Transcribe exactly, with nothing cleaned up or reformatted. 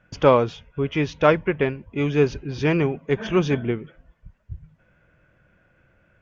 Stars, which is typewritten, uses Xenu exclusively.